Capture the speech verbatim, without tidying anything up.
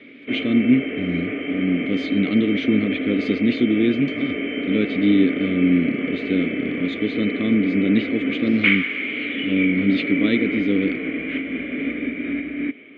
bestanden. Mhm. Was in anderen Schulen, habe ich gehört, ist das nicht so gewesen. Die Leute, die ähm, aus, der, aus Russland kamen, die sind dann nicht aufgestanden, haben, ähm, haben sich geweigert, diese